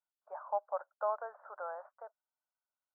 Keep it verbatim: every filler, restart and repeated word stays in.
viajó por todo el suroeste